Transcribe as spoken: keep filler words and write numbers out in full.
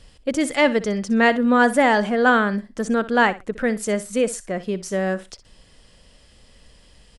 "It is evident Mademoiselle Helene does not like the Princess Ziska," he observed.